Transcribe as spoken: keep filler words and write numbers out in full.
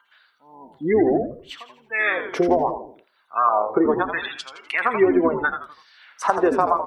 이후 현대중공업 아, 그리고 현대시설 계속 이어지고 있는 삼 대 사막